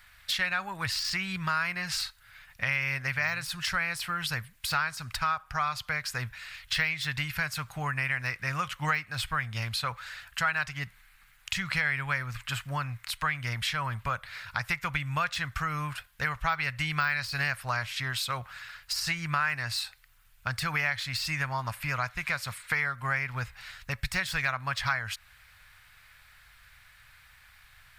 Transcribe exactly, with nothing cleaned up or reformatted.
Shane, I went with C minus, and they've added some transfers. They've signed some top prospects. They've changed the defensive coordinator, and they, they looked great in the spring game. So try not to get too carried away with just one spring game showing, but I think they'll be much improved. They were probably a D minus and F last year, so C minus until we actually see them on the field. I think that's a fair grade. With they potentially got a much higher